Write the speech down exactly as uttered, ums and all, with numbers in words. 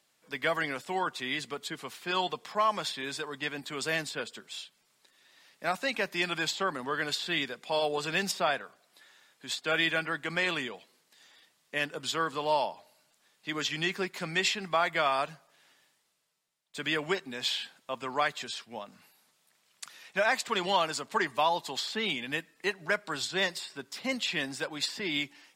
the governing authorities, but to fulfill the promises that were given to his ancestors. And I think at the end of this sermon, we're going to see that Paul was an insider who studied under Gamaliel and observed the law. He was uniquely commissioned by God to be a witness of the righteous one. Now, Acts twenty-one is a pretty volatile scene, and it, it represents the tensions that we see